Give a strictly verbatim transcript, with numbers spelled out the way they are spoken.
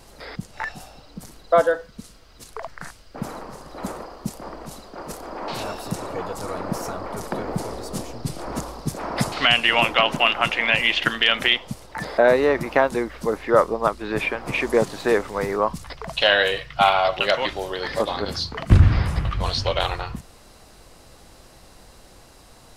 Roger. Commander, do you want Golf one hunting that eastern B M P? Uh, yeah, if you can do, if you're up on that position, you should be able to see it from where you are. Carry, uh, we got people really close on this. You want to slow down or not?